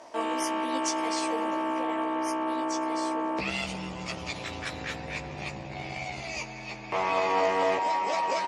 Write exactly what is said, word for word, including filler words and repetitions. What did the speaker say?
Vamos beat, cachorro. Vamos beat, cachorro.